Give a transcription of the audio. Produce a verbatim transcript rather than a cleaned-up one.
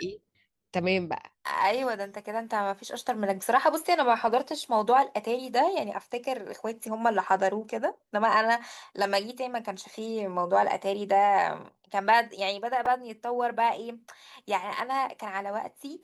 ايه. تمام بقى. ايوه، ده انت كده انت ما فيش اشطر منك بصراحه. بصي انا ما حضرتش موضوع الاتاري ده، يعني افتكر اخواتي هم اللي حضروه كده، انما انا لما جيت يعني ما كانش فيه موضوع الاتاري ده. كان بعد يعني بدأ بقى يتطور بقى ايه. يعني انا كان على وقتي